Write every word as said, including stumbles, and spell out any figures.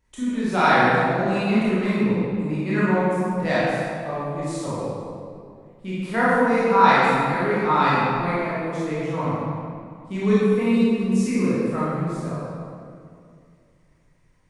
Two desires only intermingle in the innermost depths of his soul. He carefully hides from every eye the point at which they join. He would fain conceal it from himself.